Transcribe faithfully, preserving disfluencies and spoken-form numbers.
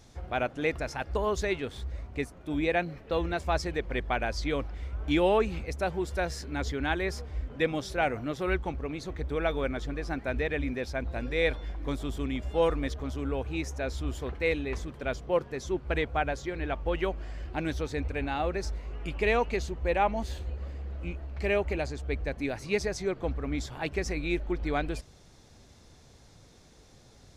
para atletas, a todos ellos que tuvieran todas unas fases de preparación. Y hoy estas justas nacionales demostraron no solo el compromiso que tuvo la Gobernación de Santander, el INDER Santander, con sus uniformes, con sus lojistas, sus hoteles, su transporte, su preparación, el apoyo a nuestros entrenadores, y creo que superamos, y creo que las expectativas, y ese ha sido el compromiso. Hay que seguir cultivando